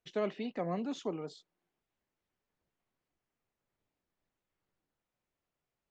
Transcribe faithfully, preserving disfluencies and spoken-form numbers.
تشتغل فيه كمهندس ولا لسه؟